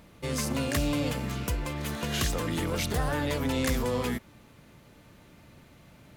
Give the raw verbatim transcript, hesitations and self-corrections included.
Из них, чтоб его ждали в него.